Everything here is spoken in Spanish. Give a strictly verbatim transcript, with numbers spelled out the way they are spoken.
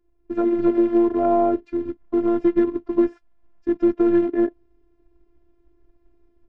Pues a mí soy borracho, bueno, así que pues, si tú estás en...